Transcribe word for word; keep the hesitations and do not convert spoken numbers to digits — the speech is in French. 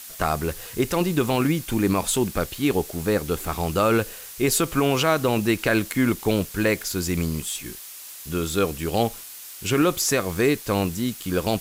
table, étendit devant lui tous les morceaux de papier recouverts de farandole et se plongea dans des calculs complexes et minutieux. Deux heures durant, je l'observais tandis qu'il remplissait